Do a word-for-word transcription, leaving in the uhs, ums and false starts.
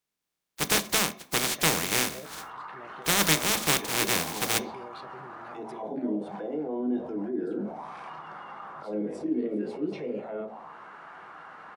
It's almost bang on at the rear. So if this was a